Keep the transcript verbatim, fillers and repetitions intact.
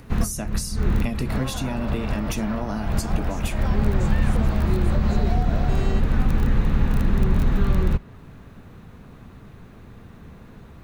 sex, anti-Christianity, and general acts of debauchery.